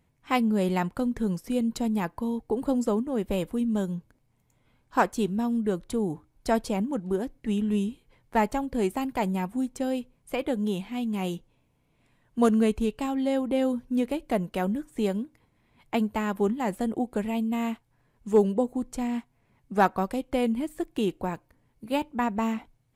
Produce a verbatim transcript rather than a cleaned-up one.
Hai người làm công thường xuyên cho nhà cô cũng không giấu nổi vẻ vui mừng. Họ chỉ mong được chủ cho chén một bữa túy lúy và trong thời gian cả nhà vui chơi sẽ được nghỉ hai ngày. Một người thì cao lêu đêu như cái cần kéo nước giếng. Anh ta vốn là dân Ukraine, vùng Bogucha, và có cái tên hết sức kỳ quặc, Ghét ba ba.